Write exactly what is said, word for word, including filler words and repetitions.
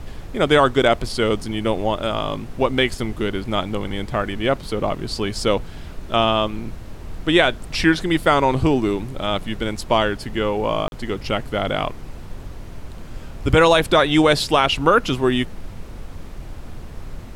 you know, they are good episodes, and you don't want, um, what makes them good is not knowing the entirety of the episode, obviously. So, um, but yeah, Cheers can be found on Hulu uh, if you've been inspired to go uh, to go check that out. The better life dot U S slash merch is where you